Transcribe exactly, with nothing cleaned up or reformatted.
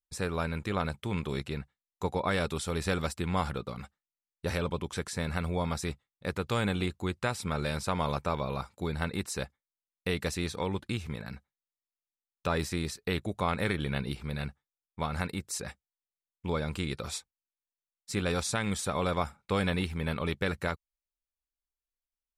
sellainen tilanne tuntuikin, koko ajatus oli selvästi mahdoton, ja helpotuksekseen hän huomasi, että toinen liikkui täsmälleen samalla tavalla kuin hän itse, eikä siis ollut ihminen. Tai siis ei kukaan erillinen ihminen, vaan hän itse. Luojan kiitos. Sillä jos sängyssä oleva toinen ihminen oli pelkkää